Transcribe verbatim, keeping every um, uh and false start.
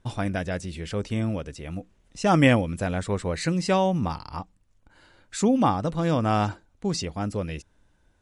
欢迎大家继续收听我的节目。下面我们再来说说生肖马。属马的朋友呢，不喜欢做那